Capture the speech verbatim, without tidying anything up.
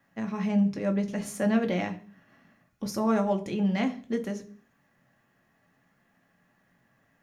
har hänt och jag har blivit ledsen över det. Och så har jag hållit inne lite.